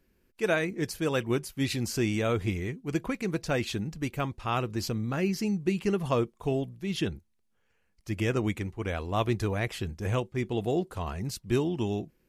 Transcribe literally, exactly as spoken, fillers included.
G'day, it's Phil Edwards, Vision C E O here, with a quick invitation to become part of this amazing beacon of hope called Vision. Together we can put our love into action to help people of all kinds build or